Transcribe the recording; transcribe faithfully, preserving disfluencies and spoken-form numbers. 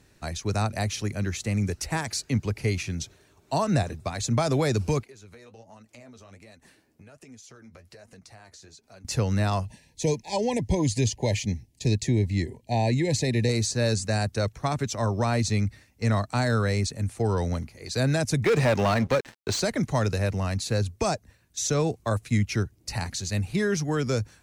without actually understanding the tax implications on that advice. And by the way, the book is available on Amazon. Again, Nothing is Certain But Death and Taxes Until Now. So I want to pose this question to the two of you. Uh, U S A Today says that uh, profits are rising in our I R As and four oh one k's. And that's a good headline, but the second part of the headline says, but so are future taxes. And here's where the